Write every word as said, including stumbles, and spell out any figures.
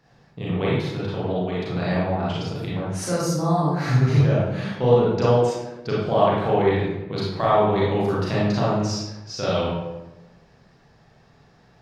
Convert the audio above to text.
In weight, the total weight of the animal, not just the femur. So small. Yeah. Well, an adult Diplodocoid was probably over ten tons, so